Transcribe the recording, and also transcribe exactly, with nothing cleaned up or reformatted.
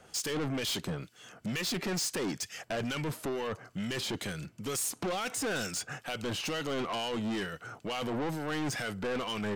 State of Michigan. Michigan State at number four, Michigan. The Spartans have been struggling all year, while the Wolverines have been on a